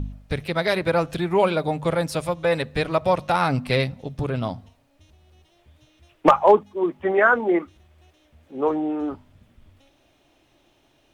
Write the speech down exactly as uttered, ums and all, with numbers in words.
perché magari per altri ruoli la concorrenza fa bene, per la porta anche, oppure no? Ma ultimi anni non,